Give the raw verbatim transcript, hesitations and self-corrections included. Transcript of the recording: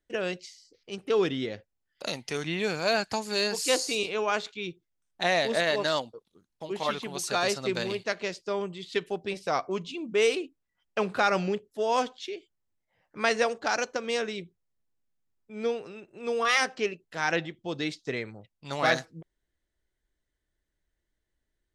antes, em teoria. É, em teoria, é, talvez. Porque assim, eu acho que... É, os, é, não, concordo com você, pensando tem bem. Muita questão de, se for pensar, o Jinbei é um cara muito forte, mas é um cara também ali, não, não é aquele cara de poder extremo. Não mas, é.